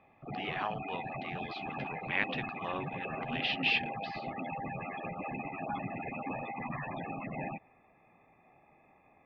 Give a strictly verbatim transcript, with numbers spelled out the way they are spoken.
The album deals with romantic love and relationships.